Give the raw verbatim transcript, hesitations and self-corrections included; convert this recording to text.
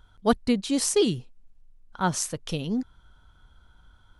"What did you see?" asked the king.